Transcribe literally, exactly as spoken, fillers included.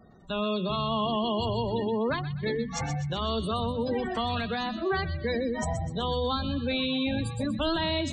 Those old records, those old phonograph records, the ones we used to play.